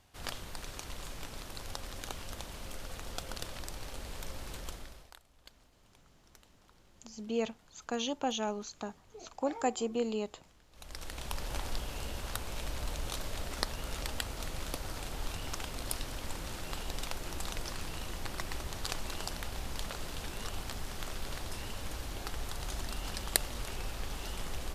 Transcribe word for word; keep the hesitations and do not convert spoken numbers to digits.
сбер скажи пожалуйста сколько тебе лет